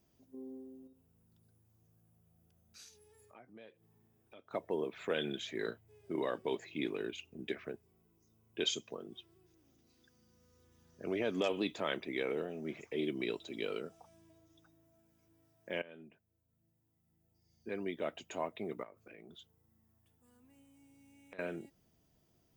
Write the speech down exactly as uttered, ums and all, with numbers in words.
I've met a couple of friends here who are both healers in different disciplines. And we had lovely time together, and we ate a meal together. And then we got to talking about things. And